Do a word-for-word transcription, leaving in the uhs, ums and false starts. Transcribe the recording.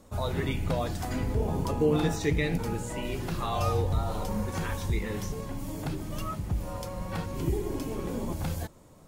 Already got a boneless chicken to see how um, this actually is.